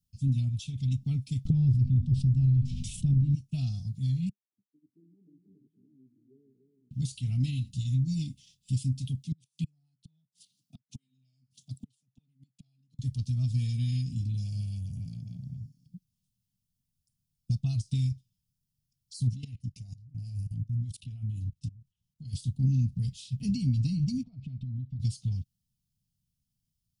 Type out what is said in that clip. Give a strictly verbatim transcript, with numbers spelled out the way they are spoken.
quindi alla ricerca di qualche cosa che mi possa dare stabilità, ok? Due schieramenti, e lui si è sentito più ispirato a quel, a quel sapore metallico che poteva avere il, la parte sovietica eh, dei due schieramenti. Questo comunque. E dimmi, dimmi qualche altro gruppo che ascolti.